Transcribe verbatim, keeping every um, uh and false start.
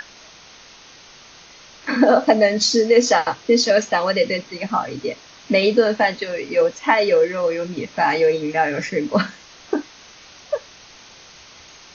很能吃，那想那时候想我得对自己好一点，每一顿饭就有菜有肉有米饭有饮料有水果。